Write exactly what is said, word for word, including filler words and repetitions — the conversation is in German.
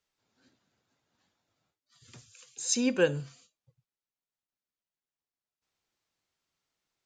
sieben